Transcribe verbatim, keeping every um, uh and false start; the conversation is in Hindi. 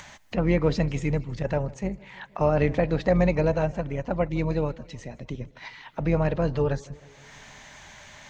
तब ये क्वेश्चन किसी ने पूछा था मुझसे, और इनफैक्ट उस टाइम मैंने गलत आंसर दिया था, बट ये मुझे बहुत अच्छे से आता है. ठीक है, अभी हमारे पास दो रस्से